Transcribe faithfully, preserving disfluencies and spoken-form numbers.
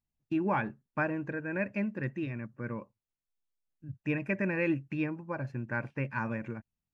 Igual, para entretener, entretiene, pero tienes que tener el tiempo para sentarte a verla.